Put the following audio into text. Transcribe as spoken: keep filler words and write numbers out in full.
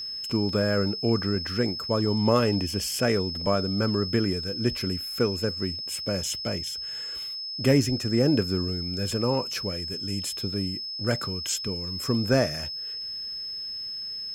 stool there and order a drink while your mind is assailed by the memorabilia that literally fills every spare space. Gazing to the end of the room, there's an archway that leads to the record store, and from there